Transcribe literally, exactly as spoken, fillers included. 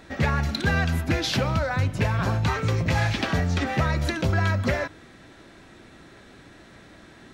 God bless the show right, yeah.